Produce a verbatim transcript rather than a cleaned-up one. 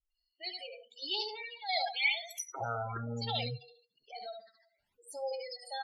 言えないのよね。もちろん、あの、そういうさ、